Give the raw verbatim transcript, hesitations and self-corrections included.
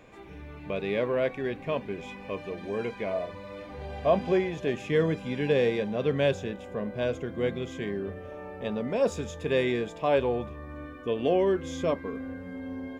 by the ever-accurate compass of the Word of God. I'm pleased to share with you today another message from Pastor Greg Lucier, and the message today is titled, The Lord's Supper.